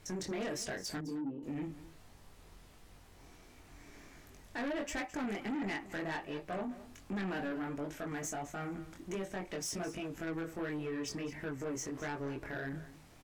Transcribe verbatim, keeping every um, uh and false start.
some tomato starts from being eaten. I read a trek on the internet for that April. My mother rumbled from my cell phone. The effect of smoking for over forty years made her voice a gravelly purr.